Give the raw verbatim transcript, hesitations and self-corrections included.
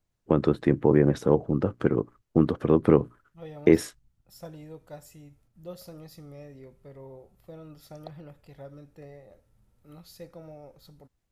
cuánto tiempo habían estado juntas, pero, juntos, perdón, pero Habíamos es, salido casi dos años y medio, pero fueron dos años en los que realmente no sé cómo soportar.